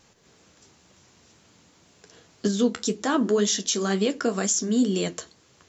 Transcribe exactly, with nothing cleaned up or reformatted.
зуб кита больше человека восьми лет